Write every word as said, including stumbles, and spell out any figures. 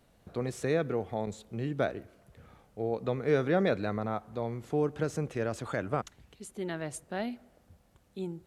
Tony Säbro och Hans Nyberg. Och de övriga medlemmarna, de får presentera sig själva. Kristina Westberg. In.